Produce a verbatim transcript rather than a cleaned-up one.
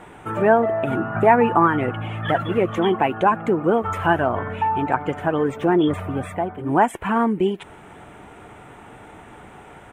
Thrilled and very honored that we are joined by Doctor Will Tuttle. And Doctor Tuttle is joining us via Skype in West Palm Beach.